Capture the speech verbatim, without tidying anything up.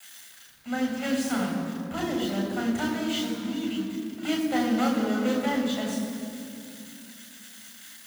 My dear son, punish them by punishing greedy. Give thy mother a revenge as